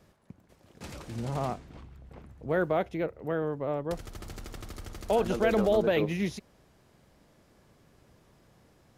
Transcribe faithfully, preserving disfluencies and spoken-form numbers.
He's not. Where, Buck? You got where, uh, bro? Oh, just random wall bang. Did you see?